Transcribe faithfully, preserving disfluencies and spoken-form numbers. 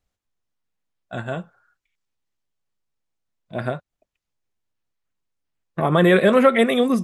Aham, aham. Ah, maneiro. Eu não joguei nenhum dos